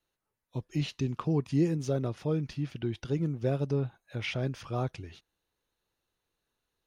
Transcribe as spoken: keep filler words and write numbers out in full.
Ob ich den Code je in seiner vollen Tiefe durchdringen werde, erscheint fraglich.